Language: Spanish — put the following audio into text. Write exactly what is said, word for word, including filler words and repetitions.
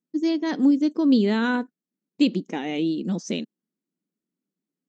Llega muy de comida típica de ahí, no sé.